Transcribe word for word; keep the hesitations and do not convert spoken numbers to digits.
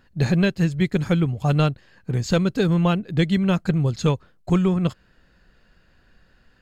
ድሕነት ህዝቢ ክንሕሉ ምዃናን ርእሰ ምትእምማን ደጊምና ክንመልሶ ኩሉ